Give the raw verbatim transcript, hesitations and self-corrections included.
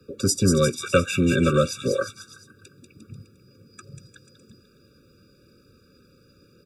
to stimulate production in the reservoir.